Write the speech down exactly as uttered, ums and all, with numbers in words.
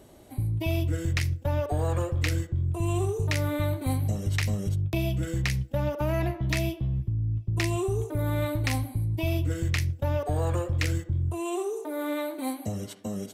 Nice, nice.